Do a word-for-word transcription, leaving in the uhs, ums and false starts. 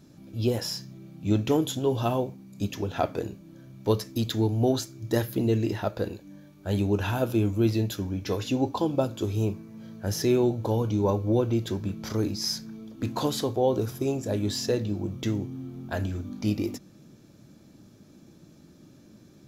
Yes, you don't know how it will happen, but it will most definitely happen, and you would have a reason to rejoice. You will come back to him and say, oh God, you are worthy to be praised because of all the things that you said you would do, and you did it.